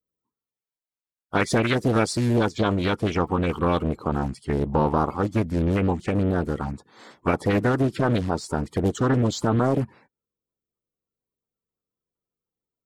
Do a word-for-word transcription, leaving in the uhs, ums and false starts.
اکثریت وسیعی از جمعیت ژاپن اقرار می‌کنند که باورهای دینی محکمی ندارند و تعدادی کمی هستند که به طور مستمر